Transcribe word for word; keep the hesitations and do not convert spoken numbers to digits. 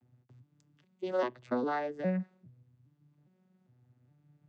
Electrolyzer.